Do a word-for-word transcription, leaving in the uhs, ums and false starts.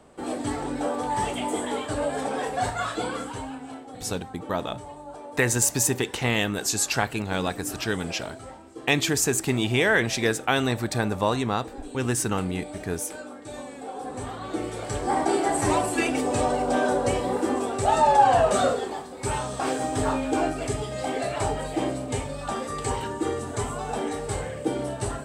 Episode of Big Brother. There's a specific cam that's just tracking her like it's the Truman Show. And Trish says, "Can you hear her?" And she goes, "Only if we turn the volume up. We listen on mute because..."